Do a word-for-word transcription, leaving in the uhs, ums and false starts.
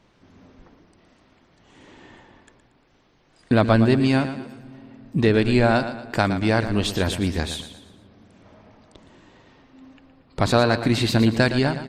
La pandemia debería cambiar nuestras vidas. Pasada la crisis sanitaria,